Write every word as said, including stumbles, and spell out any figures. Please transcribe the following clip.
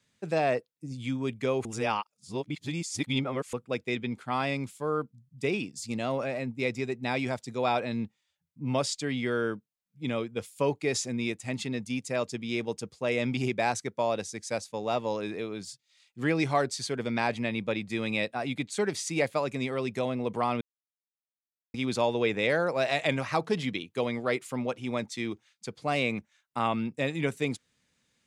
that you would go look like they'd been crying for days, you know, and the idea that now you have to go out and muster your, you know, the focus and the attention to detail to be able to play N B A basketball at a successful level. It, it was really hard to sort of imagine anybody doing it. Uh, you could sort of see, I felt like in the early going, LeBron, he was all the way there. And how could you be going right from what he went to to playing? Um, and, you know, things